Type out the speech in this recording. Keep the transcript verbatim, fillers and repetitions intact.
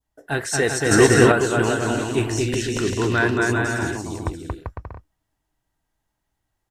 Accepte l'opération, exige que Bowman s'en tire.